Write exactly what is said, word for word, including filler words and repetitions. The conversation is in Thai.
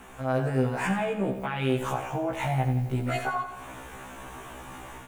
หรือให้หนูไปขอโทษแทนดีไหมครับ